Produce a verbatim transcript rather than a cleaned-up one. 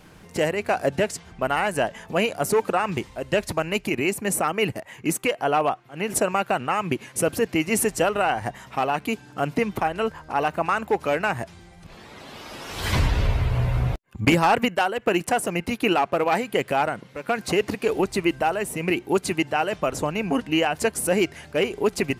चेहरे का अध्यक्ष बनाया जाए। वहीं अशोक राम भी अध्यक्ष बनने की रेस में शामिल है। इसके अलावा अनिल शर्मा का नाम भी सबसे तेजी से चल रहा है। हालांकि अंतिम फाइनल आलाकमान को करना है। बिहार विद्यालय परीक्षा समिति की लापरवाही के कारण प्रखंड क्षेत्र के उच्च विद्यालय सिमरी, उच्च विद्यालय परसौनी, मुरलियाचक सहित कई उच्च